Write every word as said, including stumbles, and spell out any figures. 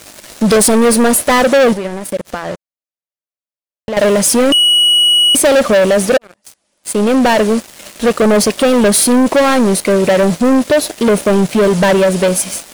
Dos años más tarde volvieron a ser padres. La relación se alejó de las drogas. Sin embargo, reconoce que en los cinco años que duraron juntos le fue infiel varias veces.